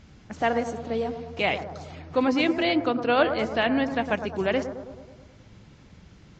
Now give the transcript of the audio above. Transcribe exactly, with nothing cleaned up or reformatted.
Buenas tardes, Estrella. ¿Qué hay? Como siempre, en control están nuestras particulares